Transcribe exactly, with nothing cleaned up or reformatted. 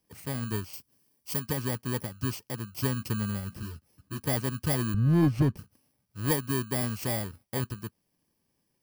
I found this. Sometimes you have to look at this other gentleman right here. Because I'm telling you, music, reggae, dancehall, out of the